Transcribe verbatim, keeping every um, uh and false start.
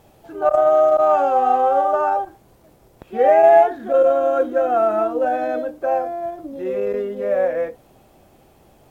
Знала, що ялем темніє,